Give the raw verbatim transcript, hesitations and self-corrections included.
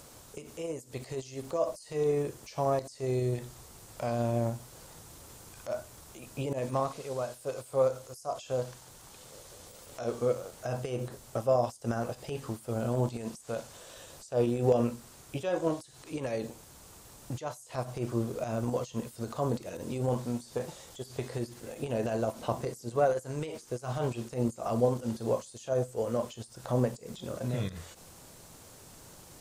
It is, because you've got to try to, uh, uh, you know, market your way for, for such a, a a big, a vast amount of people, for an audience that. So you want, you don't want to, you know, just have people um, watching it for the comedy element. You want them to, just because, you know, they love puppets as well. There's a mix. There's a hundred things that I want them to watch the show for, not just the comedy. Do you know what I mean? Mm.